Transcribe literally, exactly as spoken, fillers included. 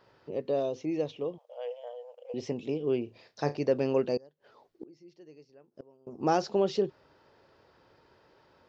একটা সিরিজ আসলো রিসেন্টলি, ওই খাকি দ্য বেঙ্গল টাইগার, ওই সিরিজটা দেখেছিলাম এবং মাস কমার্শিয়াল